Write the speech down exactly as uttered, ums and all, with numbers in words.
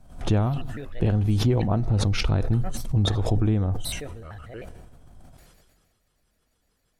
Ja, während wir hier um Anpassung streiten, unsere Probleme.